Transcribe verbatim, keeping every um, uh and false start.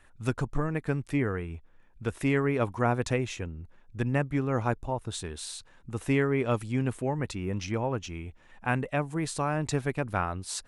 the Copernican theory, the theory of gravitation, the nebular hypothesis, the theory of uniformity in geology, and every scientific advance